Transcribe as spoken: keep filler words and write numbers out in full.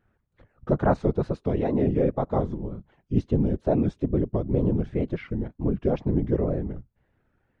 Как раз это состояние я и показываю. Истинные ценности были подменены фетишами, мультяшными героями.